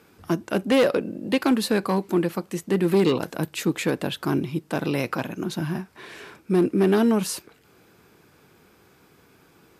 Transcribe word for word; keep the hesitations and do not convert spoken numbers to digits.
Att, att det, det kan du söka upp om det är faktiskt det du vill, att, att sjuksköterskan hittar läkaren och så här. Men, men annars,